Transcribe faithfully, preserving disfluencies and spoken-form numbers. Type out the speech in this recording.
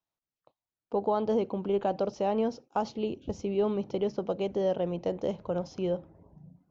Poco antes de cumplir catorce años, Ashley recibió un misterioso paquete de remitente desconocido.